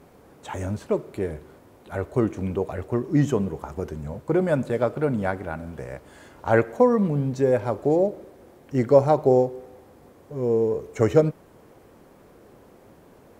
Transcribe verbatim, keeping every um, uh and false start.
자연스럽게 알코올 중독, 알코올 의존으로 가거든요. 그러면 제가 그런 이야기를 하는데 알코올 문제하고 이거하고 어, 조현